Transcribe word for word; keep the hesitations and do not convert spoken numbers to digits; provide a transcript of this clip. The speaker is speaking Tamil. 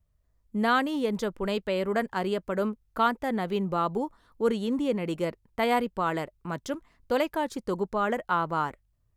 நானி என்ற புனைப்பெயருடன் அறியப்படும் காந்தா நவீன் பாபு ஒரு இந்திய நடிகர், தயாரிப்பாளர் மற்றும் தொலைக்காட்சி தொகுப்பாளர் ஆவார்.